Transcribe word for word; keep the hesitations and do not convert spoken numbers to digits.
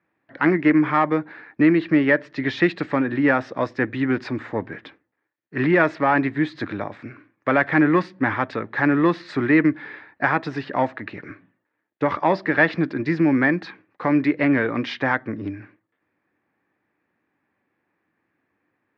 angegeben habe, nehme ich mir jetzt die Geschichte von Elias aus der Bibel zum Vorbild. Elias war in die Wüste gelaufen, weil er keine Lust mehr hatte, keine Lust zu leben, er hatte sich aufgegeben. Doch ausgerechnet in diesem Moment kommen die Engel und stärken ihn.